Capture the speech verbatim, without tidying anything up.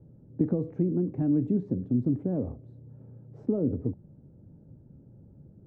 because treatment can reduce symptoms and flare-ups, slow the progression.